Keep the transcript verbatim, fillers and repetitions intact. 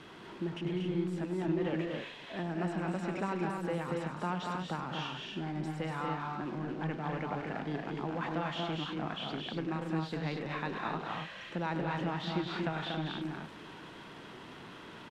ما تلاقيش بنسميها ميرور. آه مثلا بس يطلع لي الساعة ستاشر ستاشر، يعني الساعة بنقول أربعة وربع تقريبا أو واحد وعشرين واحد وعشرين قبل ما نسجل هيدي الحلقة طلع لي واحد وعشرين واحد وعشرين.